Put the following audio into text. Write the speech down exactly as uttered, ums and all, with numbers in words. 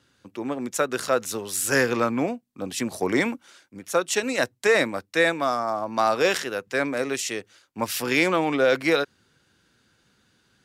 זאת אומרת, מצד אחד זה עוזר לנו, לאנשים חולים, מצד שני, אתם, אתם המערכת, אתם אלה שמפריעים לנו להגיע...